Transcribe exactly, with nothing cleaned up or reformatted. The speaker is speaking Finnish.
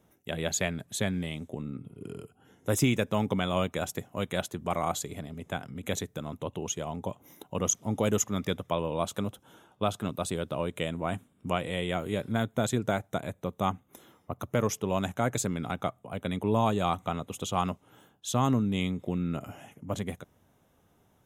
ja, ja sen, sen niin kuin, tai siitä, että onko meillä oikeasti, oikeasti varaa siihen ja mitä, mikä sitten on totuus ja onko, onko eduskunnan tietopalvelu laskenut, laskenut asioita oikein vai, vai ei. Ja, ja näyttää siltä, että, että, että vaikka perustulo on ehkä aikaisemmin aika, aika niin kuin laajaa kannatusta saanut, saanut niin kuin, varsinkin ehkä